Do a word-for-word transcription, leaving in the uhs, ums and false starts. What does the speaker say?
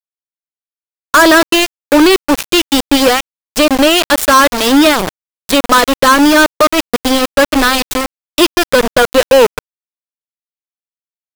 हालांकि उन्हें पुष्टि की है जिन्हें आसार नहीं है जे मारिटानिया भविष्य दी घटनाएं एक गंतव्य हो